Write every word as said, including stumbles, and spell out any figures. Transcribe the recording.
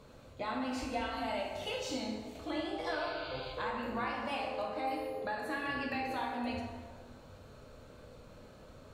Y'all make sure y'all have that kitchen cleaned up. I'll be right back, okay? By the time I get back so I can make